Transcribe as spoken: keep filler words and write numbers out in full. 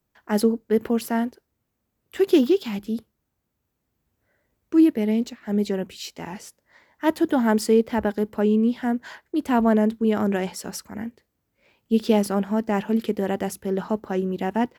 از او بپرسند تو گریه کردی؟ بوی برنج همه جا را پیچیده است. حتی دو همسایه طبقه پایینی هم می توانند بوی آن را احساس کنند. یکی از آنها در حالی که دارد از پله ها پایین می رود